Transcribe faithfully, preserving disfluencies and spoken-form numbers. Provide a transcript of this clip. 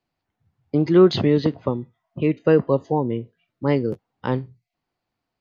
Includes music from Heatwave performing "My Girl" and